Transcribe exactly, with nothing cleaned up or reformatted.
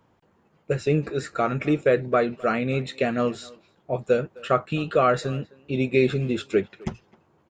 The sink is currently fed by drainage canals of the Truckee-Carson Irrigation District.